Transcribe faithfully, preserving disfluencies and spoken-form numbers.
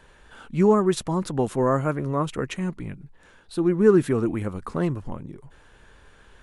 You are responsible for our having lost our champion, so we really feel that we have a claim upon you.